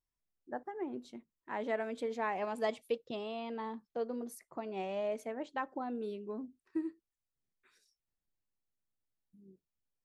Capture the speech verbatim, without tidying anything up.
Exatamente. Ah, geralmente já é uma cidade pequena, todo mundo se conhece, aí vai estudar com um amigo.